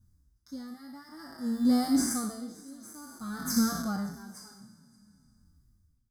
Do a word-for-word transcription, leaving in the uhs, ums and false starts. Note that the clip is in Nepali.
क्यानाडा र इङ्ल्यान्ड सदस्य शीर्ष पाँचमा परेका छन्।